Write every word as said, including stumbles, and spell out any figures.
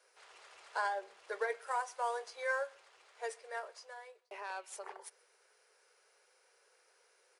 Uh, the Red Cross volunteer has come out tonight. I have some